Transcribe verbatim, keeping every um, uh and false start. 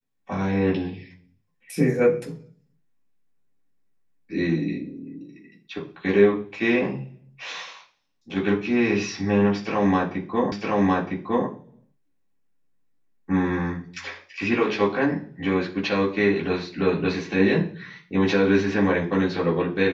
A él. Sí, exacto. Eh, yo creo que, yo creo que es menos traumático, traumático. mm, es que si lo chocan, yo he escuchado que los, los, los estrellan y muchas veces se mueren con el solo golpe